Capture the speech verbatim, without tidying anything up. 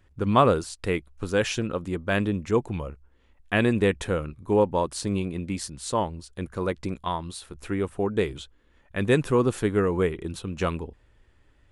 The Mallas take possession of the abandoned Jokumar and in their turn go about singing indecent songs and collecting alms for three or four days, and then throw the figure away in some jungle.